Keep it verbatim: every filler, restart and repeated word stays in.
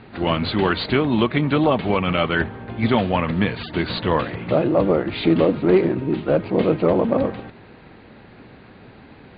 Ones who are still looking to love one another, you don't want to miss this story. I love her, she loves me, and that's what it's all about.